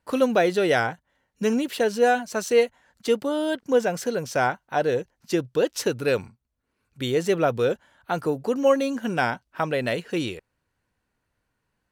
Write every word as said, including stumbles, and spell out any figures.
खुलुमबाय जया, नोंनि फिसाजोआ सासे जोबोद मोजां सोलोंसा आरो जोबोद सोद्रोम। बियो जेब्लाबो आंखौ गुड मर्निं होन्ना हामलायनाय होयो।